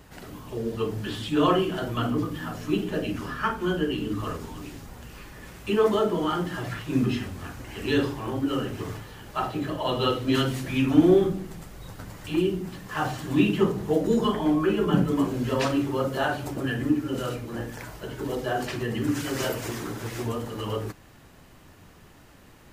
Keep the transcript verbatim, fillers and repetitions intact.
حقوق بسیاری از مردم رو تفویض کردی، تو حق نداری این کار بکنی. اینا باید واقعا تفهیم بشه. یه خانم داره که وقتی که آزاد میاد بیرون، این تفویض حقوق عامه مردم، اون جوانی که باید درس بکنه نمیتونه درس بکنه، وقتی که باید درس بکنه نمیتونه درس بکنه، وقتی که باید قضاوت